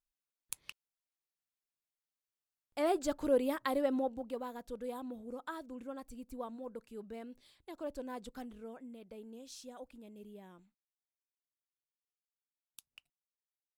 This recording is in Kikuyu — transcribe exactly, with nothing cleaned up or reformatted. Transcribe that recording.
Elijah Kururia ariwe mũmbunge wa Gatundu ya mũhuro athurirwo na tigiti wa mũndũ kĩũmbe nĩ akoretwo na njũkanĩrĩro nenda-inĩ cia ũkinyanĩria.